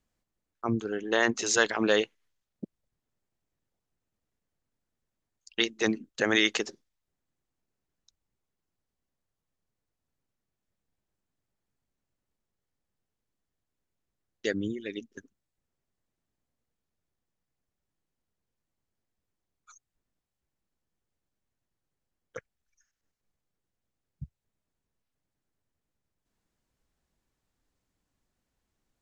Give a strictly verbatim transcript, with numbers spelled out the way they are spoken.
الحمد لله. انت ازيك؟ عامله ايه؟ ايه الدنيا بتعملي ايه كده؟ جميله جدا.